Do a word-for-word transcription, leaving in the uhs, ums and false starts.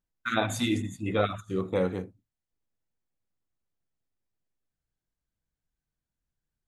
Ah, sì, sì, sì, classico, ok, ok.